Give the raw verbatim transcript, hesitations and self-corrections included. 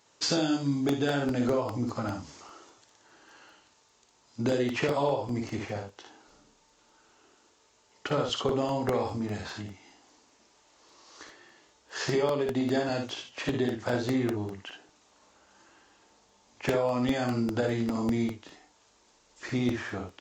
سم به در نگاه میکنم، دریچه آه میکشد. تو از کدام راه میرسی؟ خیال دیدنت چه دلپذیر بود. جوانیم در این امید پیر شد.